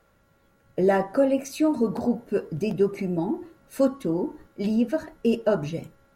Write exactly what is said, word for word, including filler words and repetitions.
La collection regroupe des documents, photos, livres et objets.